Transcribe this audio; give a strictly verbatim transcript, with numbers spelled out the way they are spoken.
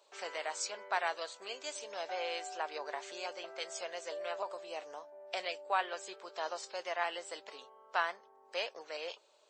Federación para dos mil diecinueve es la biografía de intenciones del nuevo gobierno, en el cual los diputados federales del P R I, P A N, P V E,